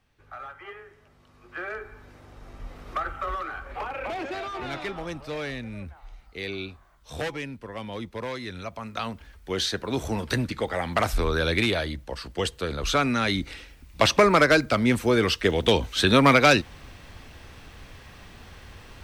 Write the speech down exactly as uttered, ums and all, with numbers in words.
En aquel momento, en el joven programa Hoy por Hoy, en el Up and Down, pues se produjo un auténtico calambrazo de alegría, y por supuesto en Lausana, y Pascual Maragall también fue de los que votó. Señor Maragall.